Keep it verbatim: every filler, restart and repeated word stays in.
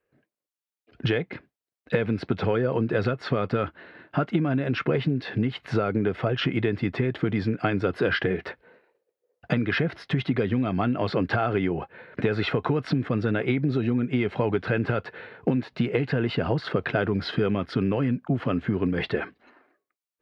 Jack, Evans Betreuer und Ersatzvater, hat ihm eine entsprechend nichtssagende falsche Identität für diesen Einsatz erstellt. Ein geschäftstüchtiger junger Mann aus Ontario, der sich vor kurzem von seiner ebenso jungen Ehefrau getrennt hat und die elterliche Hausverkleidungsfirma zu neuen Ufern führen möchte.